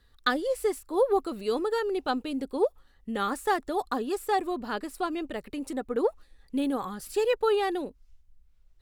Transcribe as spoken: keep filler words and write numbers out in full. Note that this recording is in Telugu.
ఐఎస్ఎస్కు ఒక వ్యోమగామిని పంపేందుకు నాసాతో ఐఎస్ఆర్ఓ భాగస్వామ్యం ప్రకటించినప్పుడు నేను ఆశ్చర్యపోయాను.